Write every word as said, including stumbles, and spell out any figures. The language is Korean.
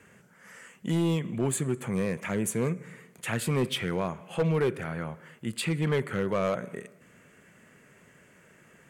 이 모습을 통해 다윗은 자신의 죄와 허물에 대하여 이 책임의 결과